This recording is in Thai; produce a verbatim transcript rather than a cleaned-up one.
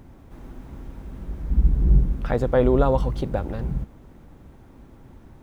ใครจะไปรู้เล่าว่าเขาคิดแบบนั้น